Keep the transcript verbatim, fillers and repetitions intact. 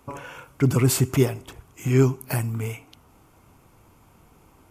to the recipient, you and me.